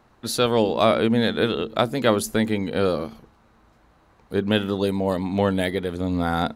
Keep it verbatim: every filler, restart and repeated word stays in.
Several. I mean, it, it, I think I was thinking, uh, admittedly, more more negative than that.